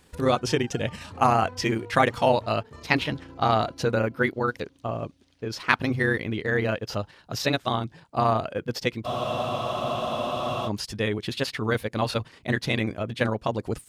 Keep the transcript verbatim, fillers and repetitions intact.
throughout the city today uh, to try to call uh, attention uh, to the great work that uh, is happening here in the area. It's a, a sing-a-thon uh, that's taking place today, which is just terrific, and also entertaining uh, the general public with